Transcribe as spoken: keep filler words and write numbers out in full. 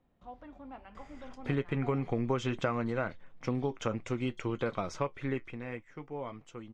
필리핀군 공보실장은 이날 중국 전투기 두 대가 서필리핀의 휴보 암초